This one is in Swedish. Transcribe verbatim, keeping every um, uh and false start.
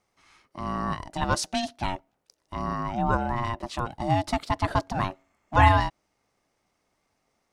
Uh, till att vara speaker. Uh, Johan Pettersson, hur tyckte att jag skötte mig? Var det...